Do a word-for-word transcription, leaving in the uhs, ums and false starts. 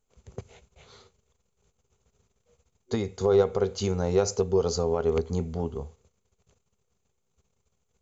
ты твоя противная я с тобой разговаривать не буду